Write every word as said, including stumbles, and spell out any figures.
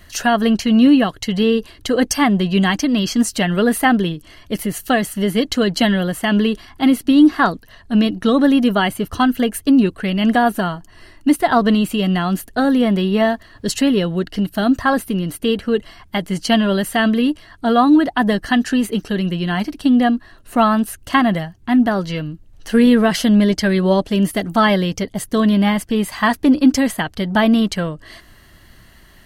traveling to New York today to attend the United Nations General Assembly. It's his first visit to a General Assembly and is being held amid globally divisive conflicts in Ukraine and Gaza. Mister Albanese announced earlier in the year Australia would confirm Palestinian statehood at this General Assembly, along with other countries including the United Kingdom, France, Canada and Belgium. Three Russian military warplanes that violated Estonian airspace have been intercepted by NATO.